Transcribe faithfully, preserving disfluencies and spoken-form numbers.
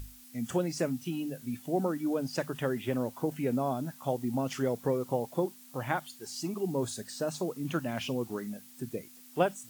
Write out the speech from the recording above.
In twenty seventeen, the former U N Secretary-General Kofi Annan called the Montreal Protocol, quote, perhaps the single most successful international agreement to date. Let's